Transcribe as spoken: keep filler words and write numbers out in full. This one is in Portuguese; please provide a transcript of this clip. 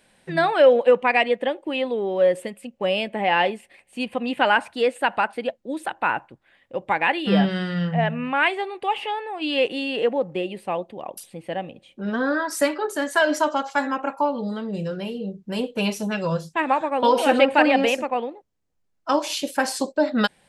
Não, eu, eu pagaria tranquilo, é, cento e cinquenta reais se fa- me falasse que esse sapato seria o sapato. Eu pagaria. É, Hum. mas eu não tô achando. E, e eu odeio salto alto, sinceramente. Não, sem condições. Isso só falta faz mal pra coluna, menina. Eu nem, nem tenho esses negócios. Faz mal pra coluna? Eu Poxa, eu achei não que faria bem conheço. pra coluna. Oxi, faz super mal.